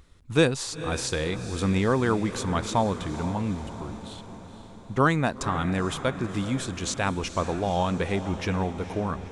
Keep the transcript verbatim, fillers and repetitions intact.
This, I say, was in the earlier weeks of my solitude among these brutes. During that time, they respected the usage established by the law and behaved with general decorum.